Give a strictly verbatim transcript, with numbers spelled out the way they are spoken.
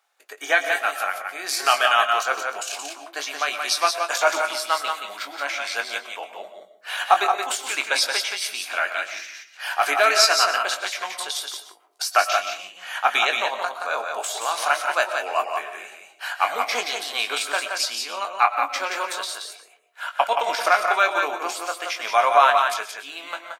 Jak jedna Franky znamená to řadu poslů, kteří mají vyzvat řadu významných mužů naší země k tomu, aby opustili bezpečí svých hradišť a vydali se na nebezpečnou cestu. Stačí, aby jednoho takového posla Frankové polapili a mučení z něj dostali cíl a účel jeho cesty. A potom už Frankové budou dostatečně varováni před tím,